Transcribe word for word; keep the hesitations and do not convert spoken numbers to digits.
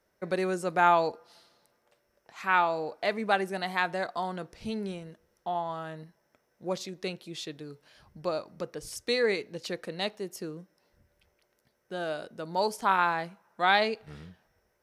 but it was about how everybody's going to have their own opinion on what you think you should do. But but the spirit that you're connected to, the the Most High, right? Mm-hmm.